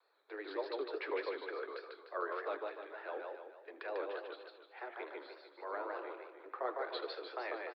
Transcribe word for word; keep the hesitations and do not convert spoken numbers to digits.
The results of the choice of goods are reflected in the health, intelligence, happiness, morality, and progress of society.